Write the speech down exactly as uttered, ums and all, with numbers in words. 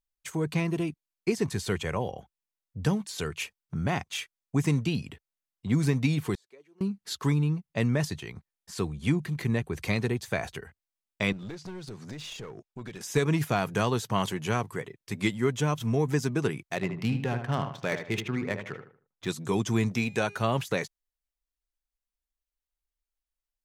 for a candidate isn't to search at all. Don't search, match with Indeed. Use Indeed for scheduling, screening, and messaging so you can connect with candidates faster. And listeners of this show will get a seventy-five dollars sponsored job credit to get your jobs more visibility at Indeed.com slash History Extra. Just go to Indeed.com slash